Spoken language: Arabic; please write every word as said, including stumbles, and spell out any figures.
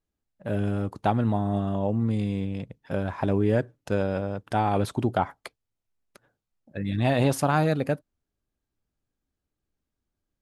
آه كنت عامل مع امي آه حلويات آه بتاع بسكوت وكحك. يعني هي هي الصراحه هي اللي كانت.